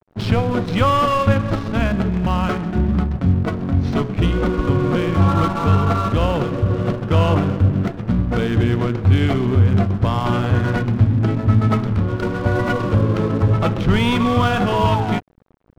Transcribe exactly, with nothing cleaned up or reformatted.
Show it's your lips and mine, so keep the miracles going, going, baby, we're doing fine. A dream went off.